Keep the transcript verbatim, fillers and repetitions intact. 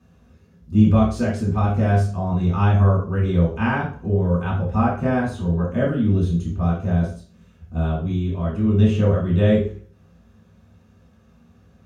The Buck Sexton Podcast on the iHeartRadio app or Apple Podcasts or wherever you listen to podcasts. Uh, we are doing this show every day.